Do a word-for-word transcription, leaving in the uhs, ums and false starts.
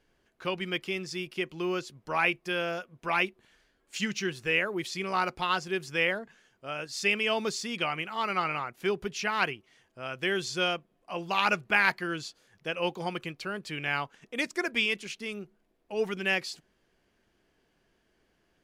Kobe McKenzie, Kip Lewis, bright, uh, bright futures there. We've seen a lot of positives there. Uh, Sammy Omosigho, I mean, on and on and on. Phil Picciotti. Uh, there's uh, a lot of backers that Oklahoma can turn to now. And it's going to be interesting over the next